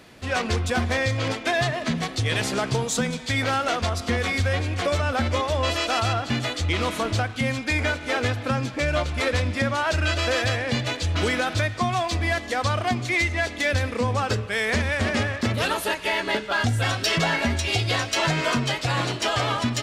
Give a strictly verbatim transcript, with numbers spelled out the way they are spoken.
Ya mucha gente, y eres la consentida, la más querida en toda la costa. Y no falta quien diga que al extranjero quieren llevarte. Cuídate, Colombia, que a Barranquilla quieren robarte. Yo no sé qué me pasa, mi Barranquilla, cuando te canto.